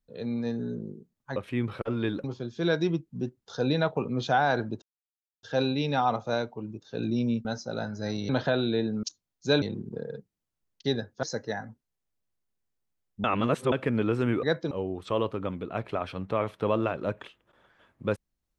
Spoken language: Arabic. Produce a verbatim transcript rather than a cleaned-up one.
ان الحاجة في مخلل. المفلفلة دي بت... بتخليني اكل، مش عارف، بتخليني اعرف اكل، بتخليني مثلا زي مخلل، زي ال- كده فسك يعني. نعم انا استوعبت ان لازم يبقى حاجات او سلطه جنب الاكل عشان تعرف تبلع الاكل، بس